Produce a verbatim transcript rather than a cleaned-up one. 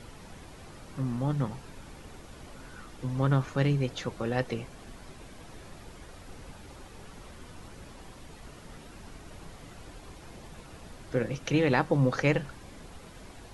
Un mono. Un mono afuera y de chocolate. Pero escríbela, pues, mujer.